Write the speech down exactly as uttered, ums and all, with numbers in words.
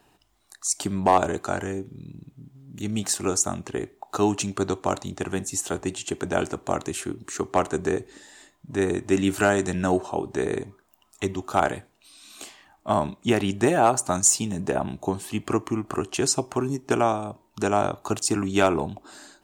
schimbare care e mixul ăsta între coaching pe de-o parte, intervenții strategice pe de altă parte și, și o parte de, de, de livrare de know-how, de educare. Um, iar ideea asta în sine de a-mi construi propriul proces a pornit de la, de la cărțile lui Yalom,